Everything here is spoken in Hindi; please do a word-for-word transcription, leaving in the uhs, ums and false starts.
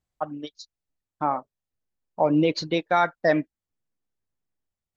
अब नेक्स्ट, हाँ, और नेक्स्ट डे का टेम्प